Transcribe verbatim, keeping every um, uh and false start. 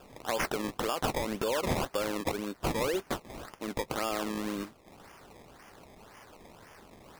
auf dem Platz von dort bei unserem Freund und bekam